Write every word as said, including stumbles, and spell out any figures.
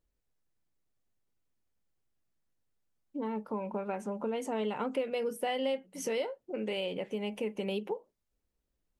Ah, con, con razón con la Isabela. Aunque me gusta el episodio donde ella tiene que tiene hipo.